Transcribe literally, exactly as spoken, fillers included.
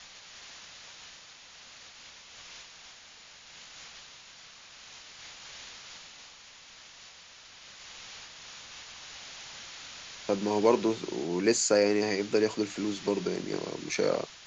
طب ما هو برضه ولسه يعني هيفضل ياخد الفلوس برضه يعني، هو مش هي...